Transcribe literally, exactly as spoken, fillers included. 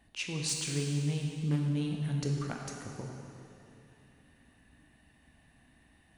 Choice dreamy, moony and impracticable.